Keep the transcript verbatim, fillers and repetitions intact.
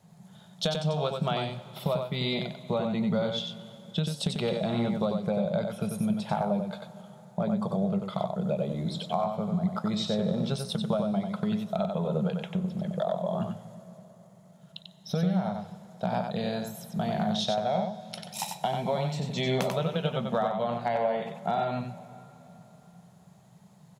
gentle with my fluffy blending brush, just to get any of like the excess metallic like gold or copper that I used off of my crease shade, and just to blend my crease up a little bit towards my brow bone. So yeah, that is my eyeshadow. I'm going to do a little bit of a brow bone highlight. Um,